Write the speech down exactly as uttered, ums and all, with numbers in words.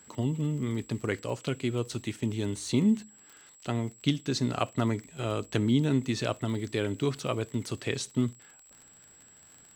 Kunden mit dem Projektauftraggeber zu definieren sind. Dann gilt es in Abnahmeterminen, diese Abnahmekriterien durchzuarbeiten, zu testen.